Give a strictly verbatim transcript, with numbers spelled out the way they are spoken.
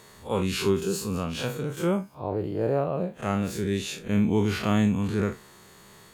Oh, die Schuld ist unserem Chefredakteur. Aber ihr ja. Ja, natürlich im Urgestein und